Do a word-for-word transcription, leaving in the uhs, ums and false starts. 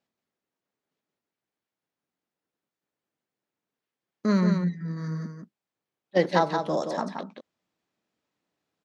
嗯，对，差不多差不多。